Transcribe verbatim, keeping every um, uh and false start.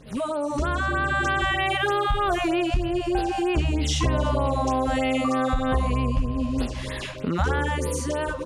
The light only showing myself.